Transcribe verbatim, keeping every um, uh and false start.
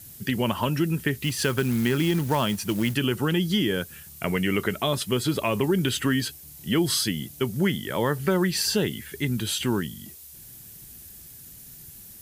the one hundred fifty-seven million rides that we deliver in a year, and when you look at us versus other industries, you'll see that we are a very safe industry.